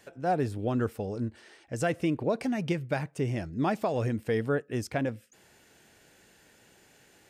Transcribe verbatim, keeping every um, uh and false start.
That is wonderful. And as I think, what can I give back to him? My Follow Him favorite is kind of